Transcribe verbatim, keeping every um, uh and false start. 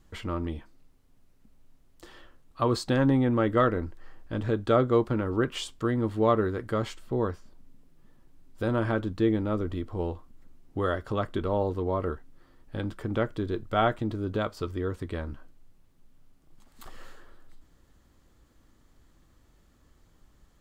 on me. I was standing in my garden, and had dug open a rich spring of water that gushed forth. Then I had to dig another deep hole, where I collected all the water, and conducted it back into the depths of the earth again.